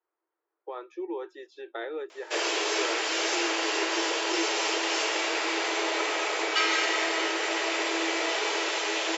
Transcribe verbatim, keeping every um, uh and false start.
往侏罗纪至白垩纪还是自然